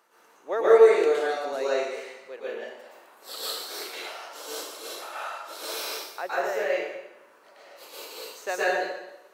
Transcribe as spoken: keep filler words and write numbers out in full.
Where, Where were you around the lake? Wait a minute. I'd say, I'd say seven. seven